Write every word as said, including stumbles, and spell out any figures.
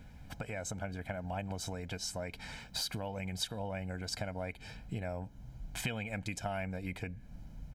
But yeah, sometimes you're kind of mindlessly just like scrolling and scrolling, or just kind of like, you know, filling empty time that you could